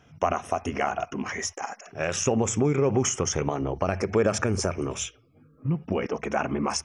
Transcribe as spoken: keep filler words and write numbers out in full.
para fatigar a tu majestad. Eh, somos muy robustos, hermano, para que puedas cansarnos. No puedo quedarme más